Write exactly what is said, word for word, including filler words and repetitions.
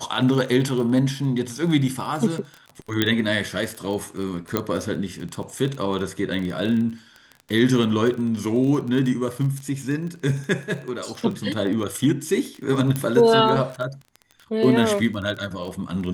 auch andere ältere Menschen. Jetzt ist irgendwie die Phase, wo ich denke, naja, scheiß drauf, äh, Körper ist halt nicht äh, topfit, aber das geht eigentlich allen älteren Leuten so, ne, die über fünfzig sind oder auch schon zum Teil über vierzig, wenn man eine Verletzung ja. gehabt hat. Und ja. dann spielt man halt einfach auf einem anderen